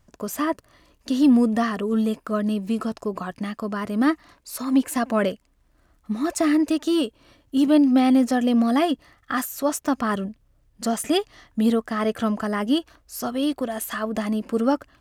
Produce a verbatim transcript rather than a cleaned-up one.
को साथ केही मुद्दाहरू उल्लेख गर्ने विगतको घटनाको बारेमा समीक्षा पढेँ। म चाहन्थेँ कि इभेन्ट म्यानेजरले मलाई आश्वस्त पारुन् जसले मेरो कार्यक्रमका लागि सबै कुरा सावधानीपूर्वक